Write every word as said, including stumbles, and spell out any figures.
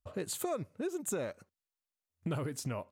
It's fun, isn't it? No, it's not.